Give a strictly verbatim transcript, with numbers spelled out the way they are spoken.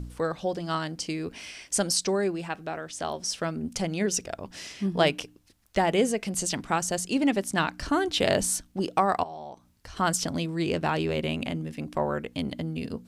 if we're holding on to some story we have about ourselves from ten years ago. Mm-hmm. Like, that is a consistent process. Even if it's not conscious, we are all constantly reevaluating and moving forward in a new